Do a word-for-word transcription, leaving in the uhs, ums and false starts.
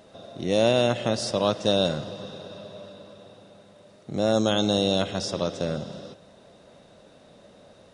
يا حسرة. ما معنى يا حسرة؟